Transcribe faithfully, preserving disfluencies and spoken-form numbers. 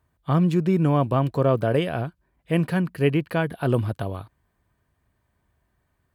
ᱟᱢ ᱡᱩᱫᱤ ᱱᱚᱣᱟ ᱵᱟᱢ ᱠᱚᱨᱟᱣ ᱫᱟᱲᱮᱭᱟᱜᱼᱟ, ᱮᱱᱠᱷᱟᱱ ᱠᱨᱮᱰᱤᱴ ᱠᱟᱨᱰ ᱟᱞᱚᱢ ᱦᱟᱛᱟᱣᱟ ᱾